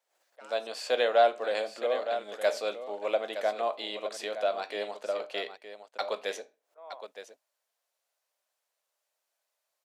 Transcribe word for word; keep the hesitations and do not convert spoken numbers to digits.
daño cerebral, por ejemplo, cerebral, en el caso del fútbol americano y boxeo está más que demostrado que acontece. acontece.